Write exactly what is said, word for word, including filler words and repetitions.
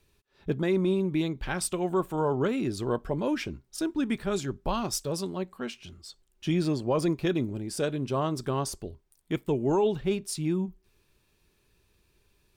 It may mean being passed over for a raise or a promotion simply because your boss doesn't like Christians. Jesus wasn't kidding when he said in John's Gospel, "If the world hates you,